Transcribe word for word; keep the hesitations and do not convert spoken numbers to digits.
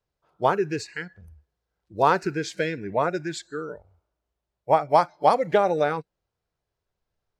Why did this happen? Why to this family? Why to this girl? Why, why, why would God allow?